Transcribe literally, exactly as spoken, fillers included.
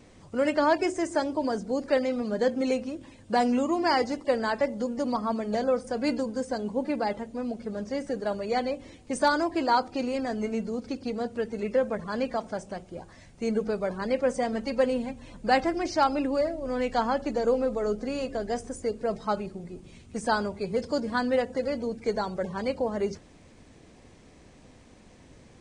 उन्होंने कहा कि इससे संघ को मजबूत करने में मदद मिलेगी। बेंगलुरु में आयोजित कर्नाटक दुग्ध महामंडल और सभी दुग्ध संघों की बैठक में मुख्यमंत्री सिद्धरामैया ने किसानों के लाभ के लिए नंदिनी दूध की कीमत प्रति लीटर बढ़ाने का फैसला किया। तीन रूपये बढ़ाने पर सहमति बनी है। बैठक में शामिल हुए उन्होंने कहा कि दरों में बढ़ोतरी एक अगस्त से प्रभावी होगी। किसानों के हित को ध्यान में रखते हुए दूध के दाम बढ़ाने को हरी